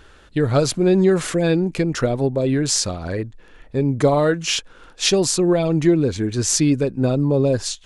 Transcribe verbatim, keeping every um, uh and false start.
Your husband and your friend can travel by your side, and guards shall surround your litter to see that none molest